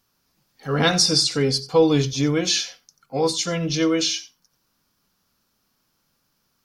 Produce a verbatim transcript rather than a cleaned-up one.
Her ancestry is Polish Jewish, Austrian Jewish.